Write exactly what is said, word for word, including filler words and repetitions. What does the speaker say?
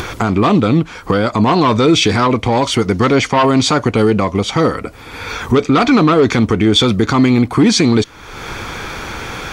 and London, where, among others, she held talks with the British Foreign Secretary Douglas Hurd. With Latin American producers becoming increasingly